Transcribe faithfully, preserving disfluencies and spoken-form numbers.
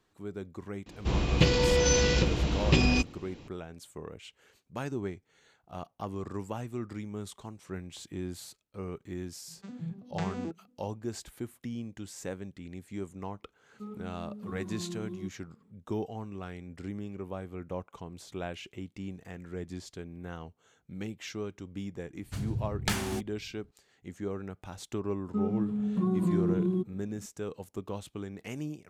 with a great amount of because God has great plans for us. By the way, uh, our Revival Dreamers conference is uh, is on August fifteenth to seventeenth. If you have not uh, registered, you should go online, dreaming revival dot com slash eighteen, and register now. Make sure to be there. If you are in leadership, if you are in a pastoral role, if you're a minister of the gospel in any